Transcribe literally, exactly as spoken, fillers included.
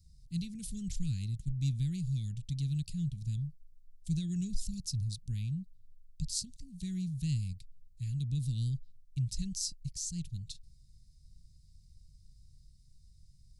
and even if one tried, it would be very hard to give an account of them, for there were no thoughts in his brain, but something very vague, and, above all, intense excitement.